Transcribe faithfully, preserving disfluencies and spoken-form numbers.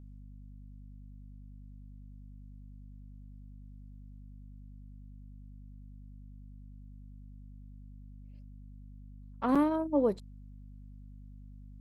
啊，我